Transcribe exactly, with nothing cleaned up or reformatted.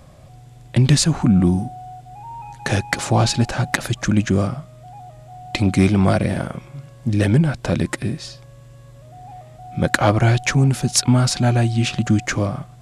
እንደ ሰው ሁሉ ከቅፏ ስለታቀፈችው ልጇ ድንግል ማርያም ለምን አታለቅስ? መቃብራቸውን ፈጽማ ስላላየሽ ልጆቿ